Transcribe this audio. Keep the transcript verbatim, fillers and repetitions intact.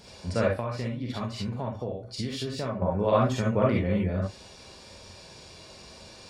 在发现异常情况后，及时向网络安全管理人员